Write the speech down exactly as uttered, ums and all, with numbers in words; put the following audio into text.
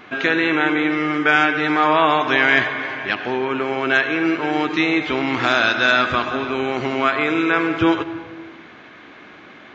كلمة من بعد مواضعه يقولون إن أوتيتم هذا فخذوه وإن لم تؤتوا